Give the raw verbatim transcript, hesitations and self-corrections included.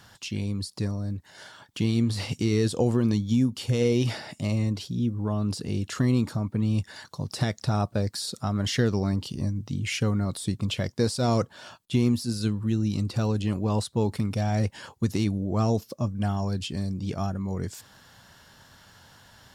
James Dillon. James is over in the U K, and he runs a training company called Tech Topics. I'm going to share the link in the show notes so you can check this out. James is a really intelligent, well-spoken guy with a wealth of knowledge in the automotive